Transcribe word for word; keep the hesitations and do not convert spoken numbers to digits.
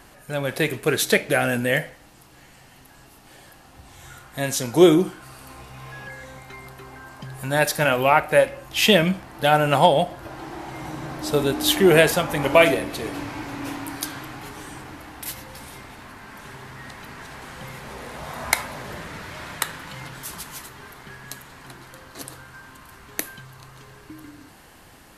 And I'm going to take and put a stick down in there and some glue, and that's going to lock that shim down in the hole so that the screw has something to bite into.